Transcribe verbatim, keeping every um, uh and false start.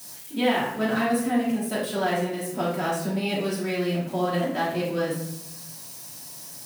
Yeah, when I was kind of conceptualizing this podcast, for me it was really important that it was